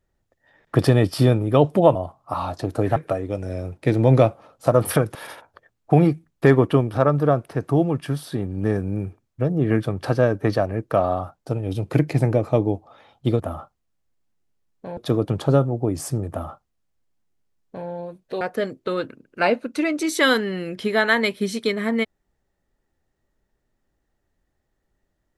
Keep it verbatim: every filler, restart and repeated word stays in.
그 전에 지연이가 업보가 막, 아, 저기 더 이상했다, 이거는. 그래서 뭔가 사람들은 공익되고 좀 사람들한테 도움을 줄 수 있는 그런 일을 좀 찾아야 되지 않을까. 저는 요즘 그렇게 생각하고 이거다. 어, 저거 좀 찾아보고 있습니다. 어, 또 같은 또 라이프 트랜지션 기간 안에 계시긴 하네.